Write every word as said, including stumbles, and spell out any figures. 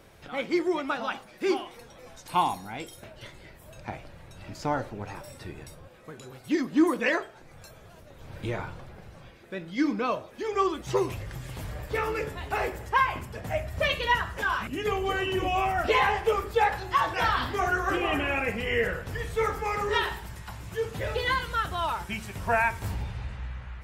Hey, he ruined my life. He... It's Tom, right? Hey, I'm sorry for what happened to you. Wait, wait, wait. You, you were there? Yeah. Then you know. You know the truth. Kill me. Hey, hey, hey. Take it outside. You know where you are? Yeah, go Jackson. Outside. Murderer. Get him out of here. You surf murderer. You kill me. Get out of my bar. Piece of crap.